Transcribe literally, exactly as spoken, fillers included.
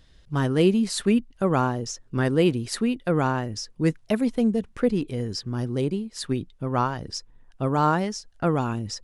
My lady sweet, arise, my lady sweet, arise, with everything that pretty is, my lady sweet, arise. Arise, arise,